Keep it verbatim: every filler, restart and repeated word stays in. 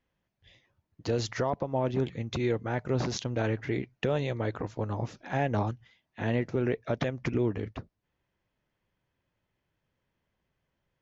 Just drop a module into your macro system directory, turn your microphone off and on, and it will attempt to load it.